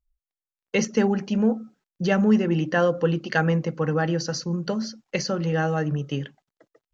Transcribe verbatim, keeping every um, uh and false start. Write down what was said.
Este último, ya muy debilitado políticamente por varios asuntos, es obligado a dimitir.